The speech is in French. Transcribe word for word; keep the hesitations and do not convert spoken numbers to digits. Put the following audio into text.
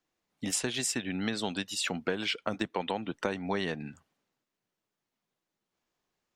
Il s'agissait d'une maison d'édition belge indépendante de taille moyenne.